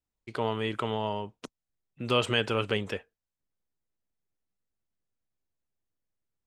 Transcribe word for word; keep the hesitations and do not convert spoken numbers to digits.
y como medir como dos metros veinte.